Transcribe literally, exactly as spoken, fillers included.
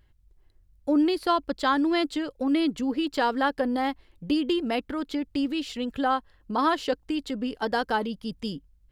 उन्नी सौ पचानुए च, उ'नें जूही चावला कन्नै डीडी मेट्रो च टीवी श्रृंखला महाशक्ति च बी अदाकारी कीती।